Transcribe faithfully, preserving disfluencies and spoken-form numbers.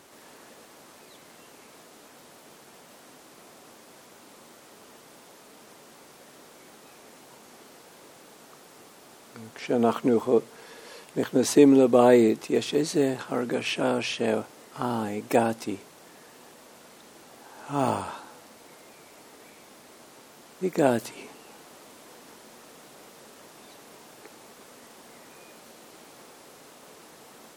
כשאנחנו נכנסים לבית, יש איזו הרגשה ש... אה, הגעתי. אה, הגעתי.